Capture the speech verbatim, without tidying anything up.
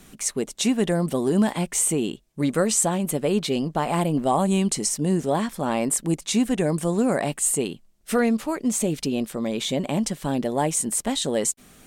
with Juvederm Voluma X C. Reverse signs of aging by adding volume to smooth laugh lines with Juvederm Volure X C. For important safety information and to find a licensed specialist,